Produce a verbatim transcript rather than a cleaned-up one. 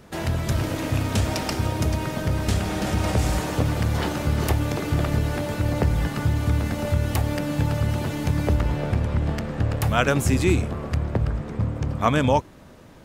madam CG, हमें मौका